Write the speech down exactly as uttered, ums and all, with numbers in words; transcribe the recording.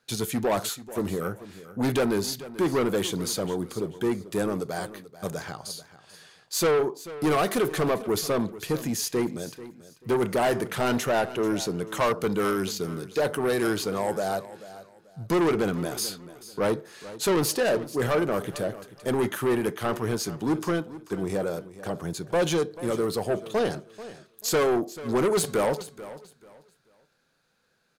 which is a few blocks from here. We've done this big renovation this summer. We put a big den on the back of the house. So, you know, I could have come up with some pithy statement that would guide the contractors and the carpenters and the decorators and all that, but it would have been a mess, right? So instead, we hired an architect and we created a comprehensive blueprint, then we had a comprehensive budget, you know, there was a whole plan. So when it was built,